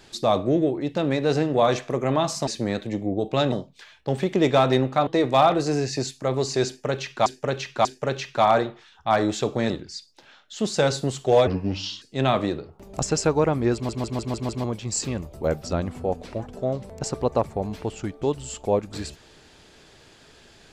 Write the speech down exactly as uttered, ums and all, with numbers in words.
da Google e também das linguagens de programação, conhecimento de Google Planning. Então fique ligado aí no canal, tem vários exercícios para vocês praticar, praticar, praticarem aí o seu conhecimento. Sucesso nos códigos e na vida. Acesse agora mesmo as Manual de Ensino, web design foco ponto com. Essa plataforma possui todos os códigos e